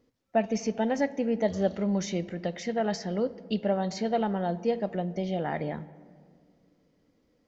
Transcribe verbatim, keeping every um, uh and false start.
Participar en les activitats de promoció i protecció de la salut i prevenció de la malaltia que planteja l'àrea.